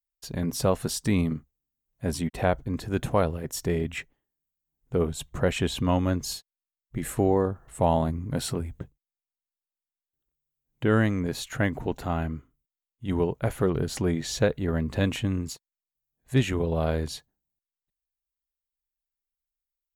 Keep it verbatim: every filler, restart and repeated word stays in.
and self-esteem as you tap into the twilight stage, those precious moments before falling asleep. During this tranquil time, you will effortlessly set your intentions, visualize,